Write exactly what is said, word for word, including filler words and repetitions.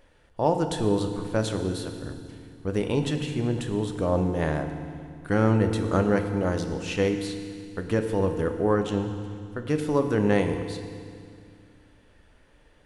All the tools of Professor Lucifer were the ancient human tools gone mad, grown into unrecognizable shapes, forgetful of their origin, forgetful of their names.